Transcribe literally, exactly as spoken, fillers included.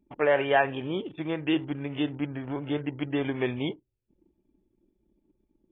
exemplaire yaa ngi nii su ngeen dee bind ngeen bind ngeen di bindee lu mel nii